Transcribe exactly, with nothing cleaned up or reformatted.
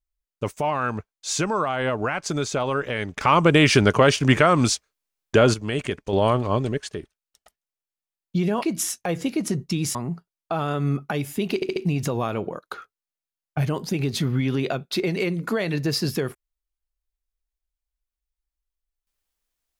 The Farm, Cimmeriah, Rats in the Cellar, and Combination. The question becomes, does Make It belong on the mixtape? You know, it's. I think it's a decent. Um, I think it needs a lot of work. I don't think it's really up to. And, and granted, this is their.